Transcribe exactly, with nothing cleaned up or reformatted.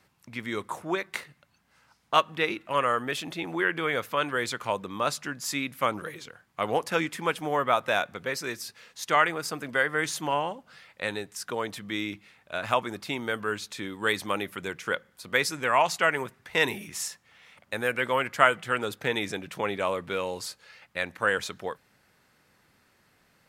give you a quick update on our mission team. We're doing a fundraiser called the Mustard Seed Fundraiser. I won't tell you too much more about that, but basically it's starting with something very, very small, and it's going to be uh, helping the team members to raise money for their trip. So basically they're all starting with pennies, and then they're going to try to turn those pennies into twenty dollar bills and prayer support.